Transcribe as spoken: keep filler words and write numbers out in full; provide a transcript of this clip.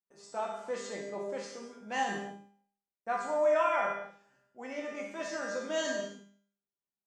Stop fishing. Go fish for men. That's where we are. We need to be fishers of men.